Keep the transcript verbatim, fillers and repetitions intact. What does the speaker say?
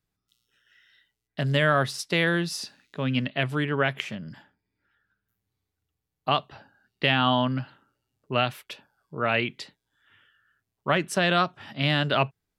And there are stairs going in every direction. Up, down, left, right, right side up, and up